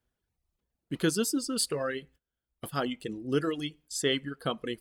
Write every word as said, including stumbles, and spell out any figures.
Because this is a story of how you can literally save your company